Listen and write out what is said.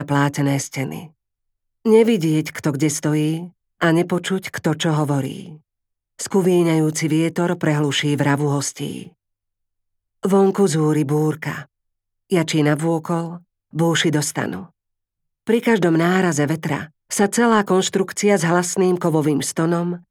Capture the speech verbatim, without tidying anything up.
plátené steny. Nevidieť, kto kde stojí a nepočuť, kto čo hovorí. Skuvíňajúci vietor prehluší vravu hostí. Vonku zúri búrka. Jačí navôkol, búši do stanu. Pri každom náraze vetra sa celá konštrukcia s hlasným kovovým stonom